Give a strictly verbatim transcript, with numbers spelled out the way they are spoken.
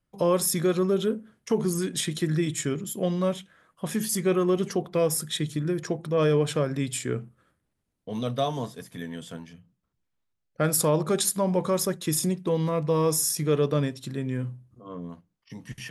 Ağır sigaraları çok hızlı şekilde içiyoruz. Onlar hafif sigaraları çok daha sık şekilde ve çok daha yavaş halde içiyor. Onlar daha mı az etkileniyor sence? Yani sağlık açısından bakarsak kesinlikle onlar daha az sigaradan etkileniyor. Ha. Çünkü